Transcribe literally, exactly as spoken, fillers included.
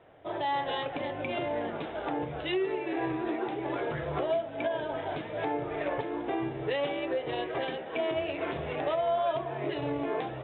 that I can give to you. Oh, love, baby, just a taste.